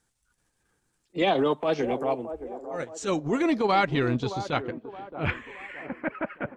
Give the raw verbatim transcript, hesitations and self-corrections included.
Yeah, real pleasure. No problem. All right, so we're going to go out here in just a second.